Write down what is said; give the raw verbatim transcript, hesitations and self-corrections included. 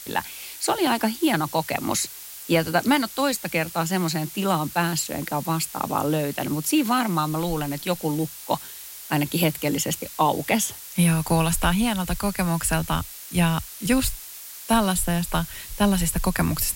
Se oli aika hieno kokemus. Ja tota, mä en ole toista kertaa semmoiseen tilaan päässyt enkä ole vastaavaa löytänyt, mutta siinä varmaan mä luulen, että joku lukko ainakin hetkellisesti aukesi. Joo, kuulostaa hienolta kokemukselta ja just tällaisista, tällaisista kokemuksista